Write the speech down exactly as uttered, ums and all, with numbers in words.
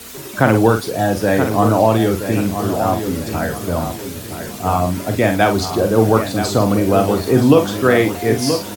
kind of works as a an audio theme throughout the entire film. Um, again, that was that works on so many levels. It looks great. It's